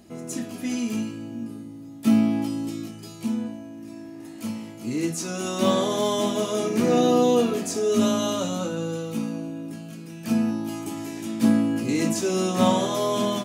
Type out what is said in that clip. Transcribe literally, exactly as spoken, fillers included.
to be. It's a long road to love. It's a long